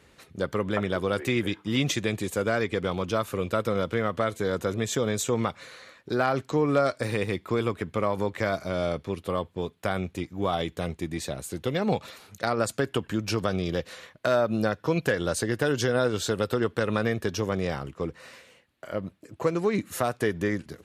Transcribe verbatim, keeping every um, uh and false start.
da problemi lavorativi, gli incidenti stradali che abbiamo già affrontato nella prima parte della trasmissione. Insomma, l'alcol è quello che provoca eh, purtroppo tanti guai, tanti disastri. Torniamo all'aspetto più giovanile. Um, Contella, segretario generale dell'Osservatorio Permanente Giovani e Alcol. Uh, quando voi fate del,